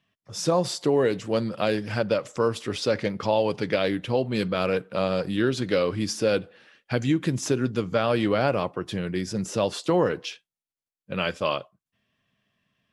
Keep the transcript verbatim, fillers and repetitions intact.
Self-storage, when I had that first or second call with the guy who told me about it uh, years ago, he said, have you considered the value add opportunities in self-storage? And I thought,